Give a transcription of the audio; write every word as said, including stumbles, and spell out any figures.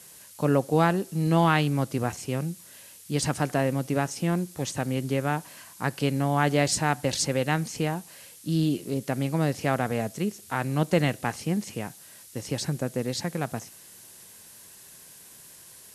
con lo cual no hay motivación y esa falta de motivación pues también lleva a que no haya esa perseverancia y eh, también, como decía ahora Beatriz, a no tener paciencia. Decía Santa Teresa que la paciencia